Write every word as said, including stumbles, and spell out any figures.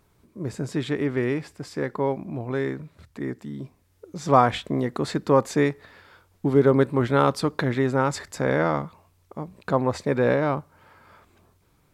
myslím si, že i vy jste si jako mohli v té zvláštní jako situaci uvědomit možná, co každý z nás chce a, a kam vlastně jde a